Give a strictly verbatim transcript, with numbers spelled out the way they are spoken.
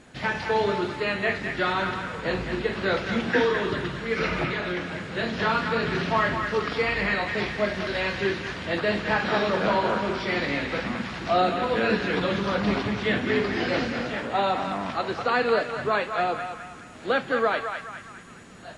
Pat Foley would stand next to John and, and get a few photos of the three of them together. Then John's going to depart. Coach Shanahan will take questions and answers, and then Pat Foley will follow Coach Shanahan. But uh, a couple of minutes here. Those who want to take some Jim. Uh, on the side of the right, uh, left or right?